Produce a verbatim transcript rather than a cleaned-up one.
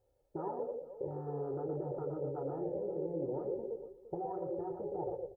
Então, é, na Libertadores da América em dois mil e oito, foi um acesso importante.